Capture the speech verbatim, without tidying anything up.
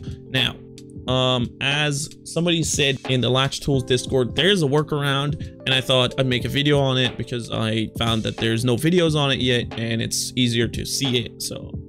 Now, um, as somebody said in the Latch Tools Discord, there's a workaround, and I thought I'd make a video on it because I found that there's no videos on it yet, and it's easier to see it. So